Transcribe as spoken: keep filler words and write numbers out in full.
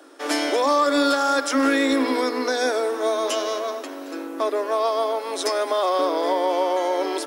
What will I dream when there are other arms where my arms